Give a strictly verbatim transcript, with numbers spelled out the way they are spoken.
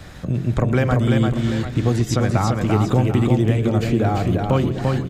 un problema, un problema di, di, di posizione tattica, di compiti che gli vengono affidati. Poi, poi